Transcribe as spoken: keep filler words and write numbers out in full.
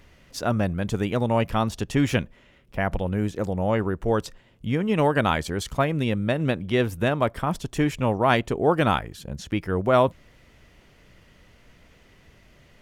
amendment to the Illinois Constitution. Capital News Illinois reports union organizers claim the amendment gives them a constitutional right to organize, and Speaker Welch